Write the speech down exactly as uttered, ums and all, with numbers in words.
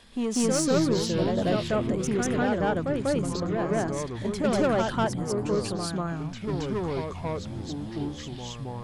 He is, he is so reserved that I felt that he was kind of out of place among the rest, until I caught his cordial smile.